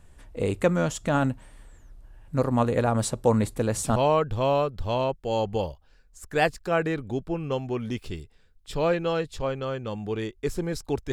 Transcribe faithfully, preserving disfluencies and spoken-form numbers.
eikä myöskään normaalielämässä ponnistellessaan ধ ঢ ধ প ব স্ক্র্যাচ কার্ডের গোপন নম্বর লিখে ছয় নয় ছয় নয় নম্বরে এসএমএস করতে